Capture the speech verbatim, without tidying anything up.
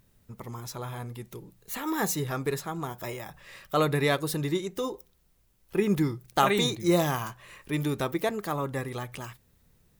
permasalahan gitu. Sama sih, hampir sama kayak kalau dari aku sendiri itu rindu, tapi rindu. ya rindu. Tapi kan kalau dari laki-laki